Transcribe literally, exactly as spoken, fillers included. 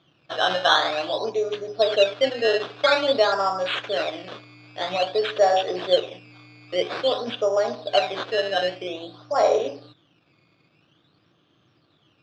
on the volume. And what we do is we place our fingers firmly down on the string, and what this does is it, it shortens the length of the string that is being played,